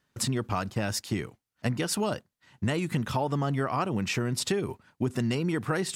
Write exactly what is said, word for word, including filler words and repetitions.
It's in your podcast queue. And guess what? Now you can call them on your auto insurance too with the Name Your Price